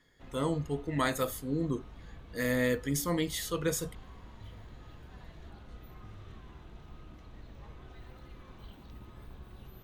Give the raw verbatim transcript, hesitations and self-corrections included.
Então, um pouco mais a fundo, é, principalmente sobre essa